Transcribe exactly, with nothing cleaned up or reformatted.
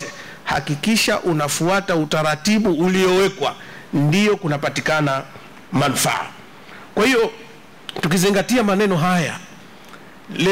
hakikisha unafuata utaratibu uliowekwa, ndiyo kunapatikana manufaa. Kwa hiyo tukizingatia maneno haya